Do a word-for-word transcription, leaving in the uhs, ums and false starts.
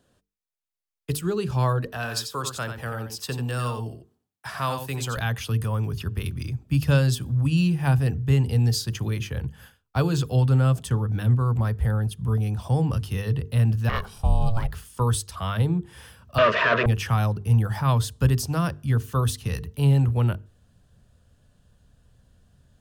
It's really hard as first-time parents to know how things are actually going with your baby because we haven't been in this situation. I was old enough to remember my parents bringing home a kid and that whole like first time of having a child in your house, but it's not your first kid. And when